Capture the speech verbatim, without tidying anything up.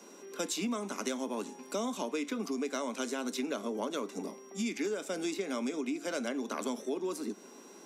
他急忙打电话报警，刚好被正准备赶往他家的警长和王教授听到。一直在犯罪现场没有离开的男主打算活捉自己。